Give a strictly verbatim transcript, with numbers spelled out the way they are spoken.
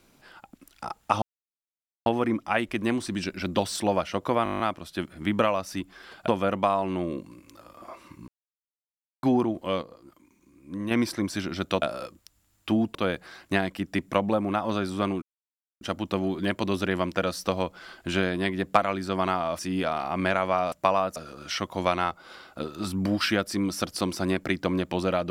A, a hovorím, aj keď nemusí byť, že, že doslova šokovaná, proste vybrala si to verbálnu figúru. Nemyslím si, že, že to túto je nejaký typ problému. Naozaj Zuzanu Čaputovú nepodozrievam teraz z toho, že niekde paralizovaná a meravá palác, šokovaná, s búšiacim srdcom sa neprítomne pozerá do